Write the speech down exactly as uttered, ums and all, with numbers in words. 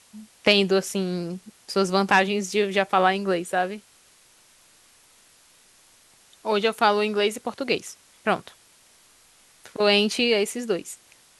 tendo, assim, suas vantagens de já falar inglês, sabe? Hoje eu falo inglês e português. Pronto. Fluente é esses dois.